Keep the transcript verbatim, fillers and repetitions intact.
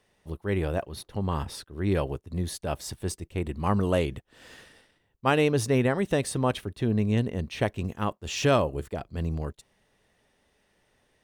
Look Radio. That was Tomas Carrillo with the new stuff, Sophisticated Marmalade. My name is Nate Emery. Thanks so much for tuning in and checking out the show. We've got many more. T-